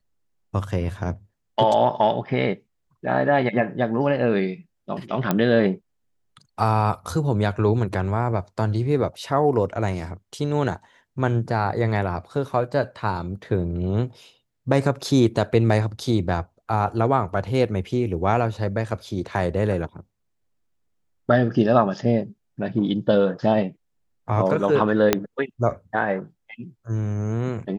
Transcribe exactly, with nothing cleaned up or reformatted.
โอเคครับอ๋ออ๋อโอเคได้ได้อยากอยากอยากรู้อะไรเอ่ยลองลองถามได้เลยอ่าคือผมอยากรู้เหมือนกันว่าแบบตอนที่พี่แบบเช่ารถอะไรเงี้ยครับที่นู่นอ่ะมันจะยังไงล่ะครับคือเขาจะถามถึงใบขับขี่แต่เป็นใบขับขี่แบบอ่าระหว่างประเทศไหมพี่หรือว่าเราใช้ใบขับขี่ไทยได้เลยเหรอครับใบขับขี่ระหว่างประเทศใบขับขี่อินเตอร์ใช่เราเราอ๋อก็คือทำไปเลยอุ้ยเราใช่อืม